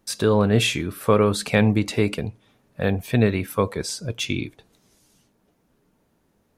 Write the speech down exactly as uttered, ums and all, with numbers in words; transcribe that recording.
Still an issue, photos can be taken and infinity focus achieved.